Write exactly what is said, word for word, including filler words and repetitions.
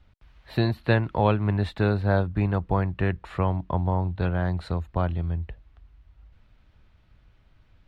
Since then all ministers have been appointed from among the ranks of Parliament.